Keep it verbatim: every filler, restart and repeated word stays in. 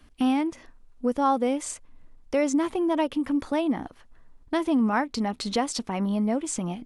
And, with all this, there is nothing that I can complain of, nothing marked enough to justify me in noticing it.